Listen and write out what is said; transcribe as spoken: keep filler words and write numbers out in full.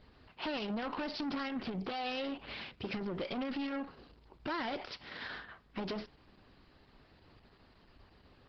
Hey, no question time today because of the interview, but I just